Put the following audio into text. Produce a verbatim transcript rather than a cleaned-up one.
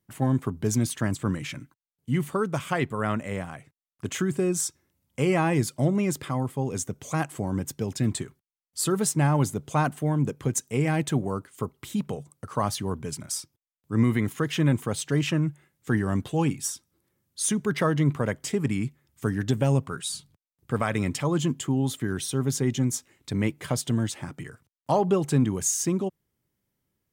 platform for business transformation. You've heard the hype around A I. The truth is, A I is only as powerful as the platform it's built into. ServiceNow is the platform that puts A I to work for people across your business, removing friction and frustration for your employees, supercharging productivity for your developers, providing intelligent tools for your service agents to make customers happier, all built into a single